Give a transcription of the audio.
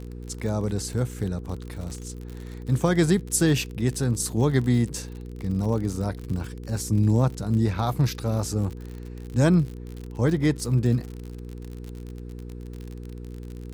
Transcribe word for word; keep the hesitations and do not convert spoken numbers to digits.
Ausgabe des Hörfehler-Podcasts. In Folge siebzig geht es ins Ruhrgebiet, genauer gesagt nach Essen-Nord an die Hafenstraße, denn heute geht es um den